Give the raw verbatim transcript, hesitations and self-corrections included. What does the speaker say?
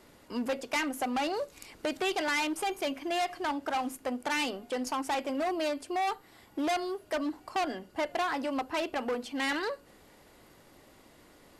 វិជ្ជកម្មសមិញពីទីកន្លែងផ្សេងផ្សេងគ្នាក្នុងក្រុងស្ទឹងត្រែងជនសង្ស័យទាំងនោះមានឈ្មោះលឹមកឹមខុនភេទប្រុសអាយុ ម្ភៃប្រាំបួន ឆ្នាំ